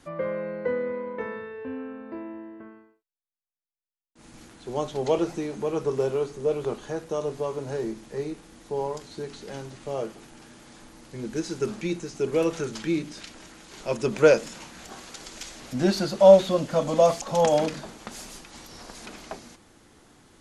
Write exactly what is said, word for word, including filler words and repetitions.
So once more, what is the what are the letters? The letters are Chet, Dalet, Vav, and Hey. Eight, four, six, and five. I mean, this is the beat. This is the relative beat of the breath. This is also in Kabbalah called